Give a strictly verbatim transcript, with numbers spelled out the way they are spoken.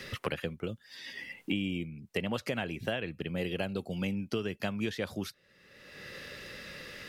por ejemplo, y tenemos que analizar el primer gran documento de cambios y ajustes